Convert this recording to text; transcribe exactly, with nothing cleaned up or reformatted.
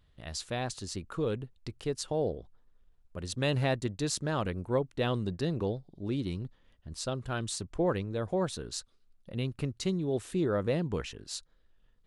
as fast as he could to Kit's hole, but his men had to dismount and grope down the dingle, leading and sometimes supporting their horses, and in continual fear of ambushes.